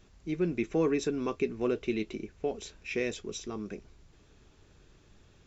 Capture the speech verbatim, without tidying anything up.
Even before recent market volatility, Ford's shares were slumping.